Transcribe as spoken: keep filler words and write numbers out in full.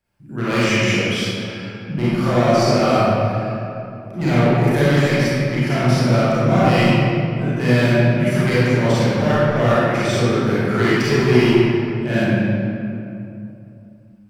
relationships, because uh, you know, if everything becomes about the money, then you forget the most important part, which is sort of the creativity and